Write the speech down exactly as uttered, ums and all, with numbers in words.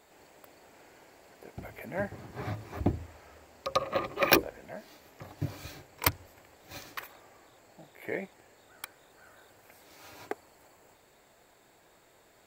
Put that back in there. Put that in there. Okay.